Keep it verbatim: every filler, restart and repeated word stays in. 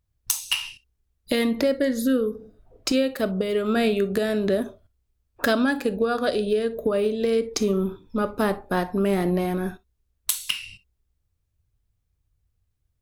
Entebbe Zoo tye kabedo ma i Uganda ka ma kigwoko iye kwayi lee tim mapatpat me anena.